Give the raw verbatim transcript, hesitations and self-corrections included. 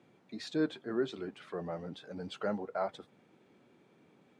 He stood irresolute for a moment, and then scrambled out of